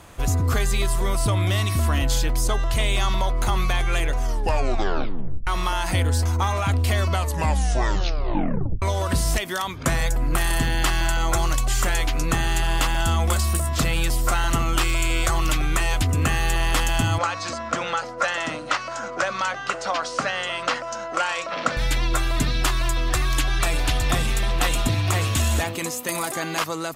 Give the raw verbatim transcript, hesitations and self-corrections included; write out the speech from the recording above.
It's crazy, it's ruined so many friendships. Okay, I'm gonna come back later. I'm my haters, all I care about's my friends. Lord and Savior, I'm back now, on the track now. West Virginia's finally on the map now. I just do my thing, let my guitar sing like. Hey, hey, hey, hey, back in this thing like I never left.